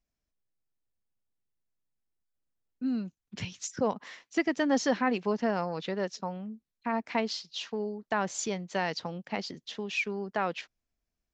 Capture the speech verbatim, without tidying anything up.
嗯，没错，这个真的是哈利波特哦，我觉得从他开始出到现在，从开始出书到出